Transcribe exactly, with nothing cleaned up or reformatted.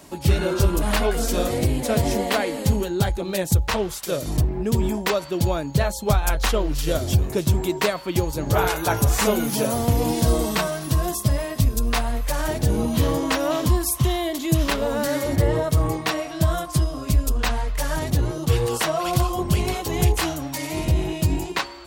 Get a little closer, touch you right, do it like a man supposed to. Knew you was the one, that's why I chose ya. Cause you get down for yours and ride like a soldier. Don't understand you like I do. Don't understand you like never make love to you like I do. So give it to me.